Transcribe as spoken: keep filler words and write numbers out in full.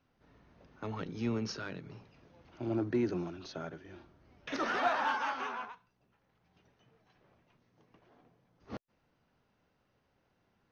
I want you inside of me. I want to be the one inside of you.